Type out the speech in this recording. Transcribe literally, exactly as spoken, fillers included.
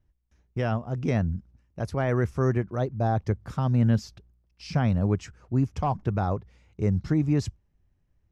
Yeah, again, that's why I referred it right back to communist China, which we've talked about in previous